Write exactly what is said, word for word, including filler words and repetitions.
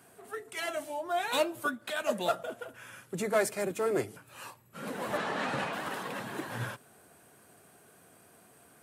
Unforgettable, man. Unforgettable. Would you guys care to join me?